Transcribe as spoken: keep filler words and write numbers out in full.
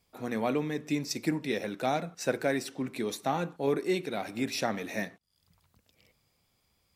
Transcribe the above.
होने वालों में तीन सिक्योरिटी एहलकार, सरकारी स्कूल के उस्ताद और एक राहगीर शामिल हैं।